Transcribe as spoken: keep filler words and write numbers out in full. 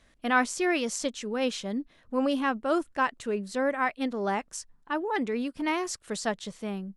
In our serious situation, when we have both got to exert our intellects, I wonder you can ask for such a thing.